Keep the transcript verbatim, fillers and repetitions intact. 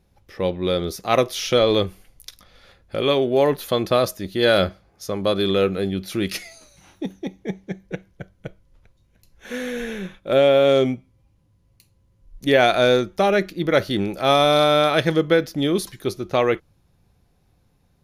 problems. Art Shell. Hello world, fantastic. Yeah, somebody learned a new trick. um, yeah, uh, Tarek Ibrahim. Uh, I have a bad news because the Tarek